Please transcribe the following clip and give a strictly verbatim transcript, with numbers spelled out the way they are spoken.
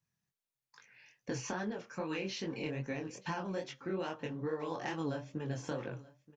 The son of Croatian immigrants, Pavelić grew up in rural Eveleth, Minnesota.